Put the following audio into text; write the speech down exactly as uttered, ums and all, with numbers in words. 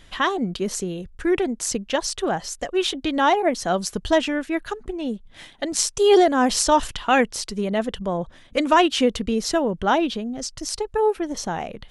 And, you see, prudence suggests to us that we should deny ourselves the pleasure of your company, and steel in our soft hearts to the inevitable, invite you to be so obliging as to step over the side.